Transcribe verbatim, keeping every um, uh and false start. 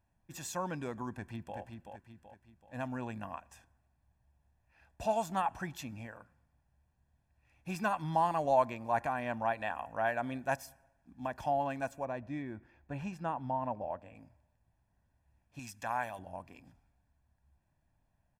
preach a sermon to a group of people, people, people, people, and I'm really not. Paul's not preaching here. He's not monologuing like I am right now, right? I mean, that's my calling, that's what I do. But he's not monologuing. He's dialoguing.